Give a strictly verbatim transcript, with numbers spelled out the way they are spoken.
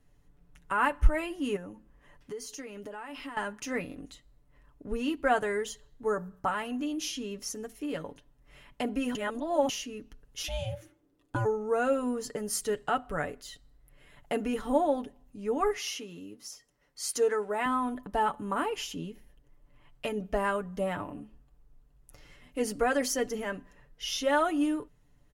I pray you, this dream that I have dreamed, we brothers were binding sheaves in the field, and behold, a little sheep sheaf arose and stood upright. And behold, your sheaves stood around about my sheaf and bowed down. His brother said to him, Shall you